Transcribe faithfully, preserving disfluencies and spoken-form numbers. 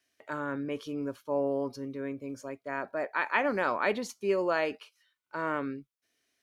um, making the folds and doing things like that. But I, I don't know. I just feel like, um,